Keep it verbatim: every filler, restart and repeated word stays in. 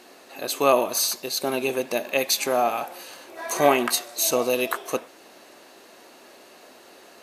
as well. It's, it's going to give it that extra point so that it could put